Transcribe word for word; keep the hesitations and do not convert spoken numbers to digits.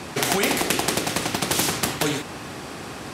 Quick.